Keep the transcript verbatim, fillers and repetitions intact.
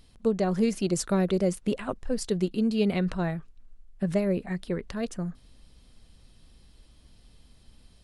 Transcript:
but Dalhousie described it as the outpost of the Indian Empire, a very accurate title.